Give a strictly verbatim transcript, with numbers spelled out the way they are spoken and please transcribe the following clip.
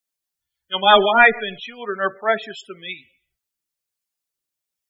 You know, my wife and children are precious to me.